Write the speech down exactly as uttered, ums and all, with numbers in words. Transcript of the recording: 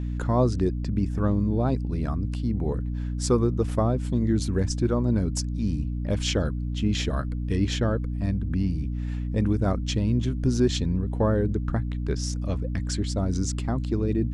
caused it to be thrown lightly on the keyboard so that the five fingers rested on the notes E, F sharp, G sharp, A sharp, and B, and without change of position required the practice of exercises calculated